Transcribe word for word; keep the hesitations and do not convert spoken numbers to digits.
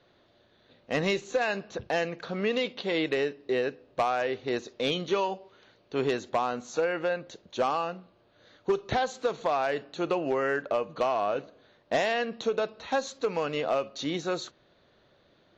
And he sent and communicated it by his angel to his bondservant John, who testified to the word of God and to the testimony of Jesus.